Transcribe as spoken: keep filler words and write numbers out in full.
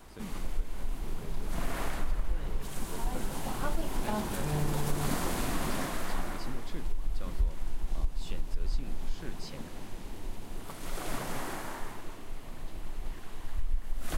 新的制度叫做啊选择性试签。